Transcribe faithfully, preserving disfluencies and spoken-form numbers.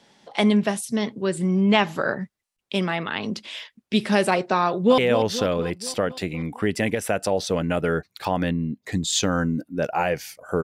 An investment was never in my mind because I thought, well, also whoa, whoa, they whoa, start whoa, taking creatine. I guess that's also another common concern that I've heard